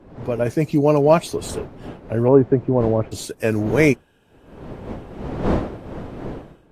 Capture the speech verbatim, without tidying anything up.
but I think you want to watch this thing. I really think you want to watch this and wait.